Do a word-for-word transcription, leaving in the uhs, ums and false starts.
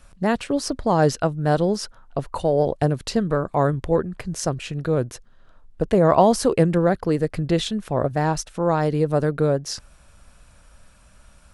Natural supplies of metals, of coal, and of timber are important consumption goods, but they are also indirectly the condition for a vast variety of other goods.